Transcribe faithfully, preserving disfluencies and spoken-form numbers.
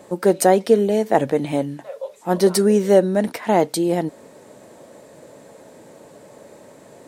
o gyda'i gilydd erbyn hyn, ond dydw i ddim yn credu hynny.